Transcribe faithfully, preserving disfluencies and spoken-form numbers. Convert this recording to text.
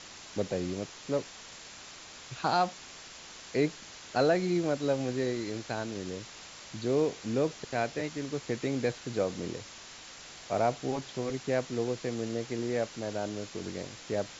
बताइए मतलब आप एक अलग ही मतलब मुझे इंसान मिले, जो लोग चाहते हैं कि उनको सिटिंग डेस्क जॉब मिले, और आप वो छोड़ के आप लोगों से मिलने के लिए आप मैदान में कूद गए कि आप